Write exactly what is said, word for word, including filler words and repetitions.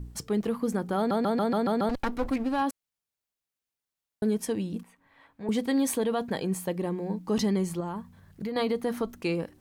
aspoň trochu znatelné. A pokud by vás něco víc, můžete mě sledovat na Instagramu Kořeny zla, kde najdete fotky